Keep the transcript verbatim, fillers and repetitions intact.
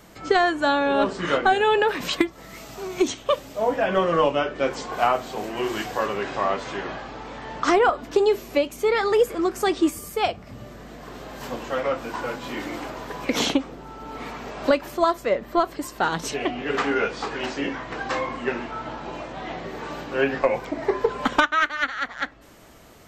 Shazara, I don't know if you're... Oh yeah, no, no, no, that, that's absolutely part of the costume. I don't... Can you fix it at least? It looks like he's sick. I'll try not to touch you. Like, fluff it. Fluff his fat. Okay, you're gonna do this. Can you see? You're gonna... There you go.